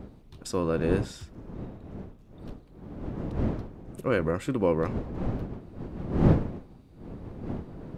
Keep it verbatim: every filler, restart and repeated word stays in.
That's all that is. Go ahead, bro. Shoot the ball, bro.